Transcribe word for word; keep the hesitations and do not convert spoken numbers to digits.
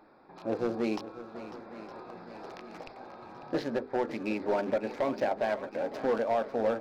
This is the this is the Portuguese one, but it's from South Africa. It's for the R four.